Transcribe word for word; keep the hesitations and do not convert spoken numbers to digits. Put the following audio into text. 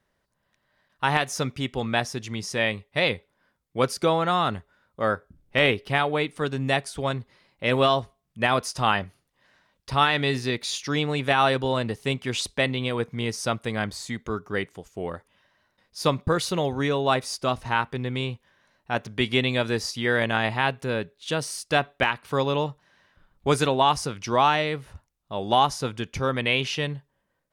I had some people message me saying, hey, what's going on? Or, hey, can't wait for the next one. And well, now it's time. Time is extremely valuable, and to think you're spending it with me is something I'm super grateful for. Some personal real-life stuff happened to me at the beginning of this year, and I had to just step back for a little. Was it a loss of drive? A loss of determination?